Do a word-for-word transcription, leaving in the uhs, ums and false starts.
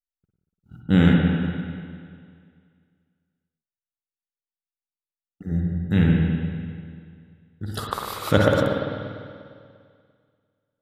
Mh. Mh, mh.